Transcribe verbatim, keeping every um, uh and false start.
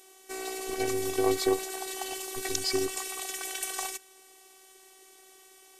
And also you can see